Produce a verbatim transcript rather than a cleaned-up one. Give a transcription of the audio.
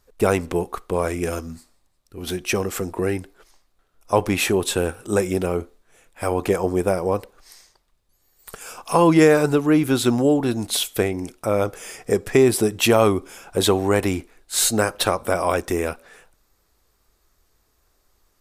game book by, um, was it Jonathan Green? I'll be sure to let you know how I get on with that one. Oh yeah, and the Reavers and Wardens thing. Um, it appears that Joe has already snapped up that idea.